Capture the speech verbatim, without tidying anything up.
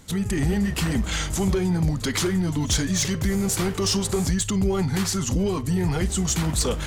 Wie der Handy käm von deiner Mutter, kleiner Lutscher. Ich geb dir einen Sniper-Schuss, dann siehst du nur ein heißes Rohr wie ein Heizungsnutzer.